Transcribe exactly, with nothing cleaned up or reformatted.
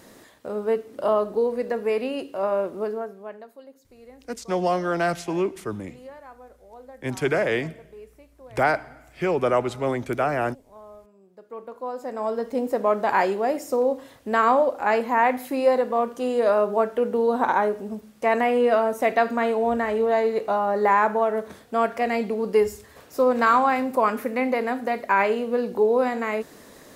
uh, with uh, go with a very uh, was, was wonderful experience. That's no longer an absolute for me. And today, that hill that I was willing to die on, the protocols and all the things about the I U I. So now I had fear about ki, uh, what to do. I, can I uh, set up my own I U I uh, lab or not? Can I do this? So now I am confident enough that I will go and I